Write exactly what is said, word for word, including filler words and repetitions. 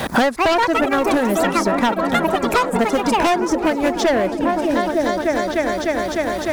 I have thought of an alternative, Sir Captain, but it depends upon your charity.